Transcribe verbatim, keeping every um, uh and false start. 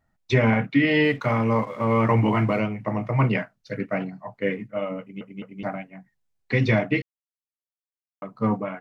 Jadi kalau uh, rombongan bareng teman-teman ya ceritanya. Oke, okay, uh, ini ini ini caranya. Oke, okay, jadi ke Bali.